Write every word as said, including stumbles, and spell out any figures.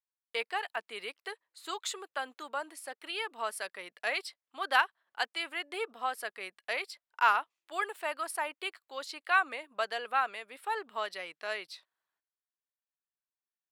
एकर अतिरिक्त सूक्ष्म तन्तुबन्ध सक्रिय भऽ सकैत अछि मुदा अतिवृद्धि भऽ सकैत अछि आ पूर्ण फैगोसाइटिक कोशिकामे बदलबामे विफल भऽ जाइत अछि।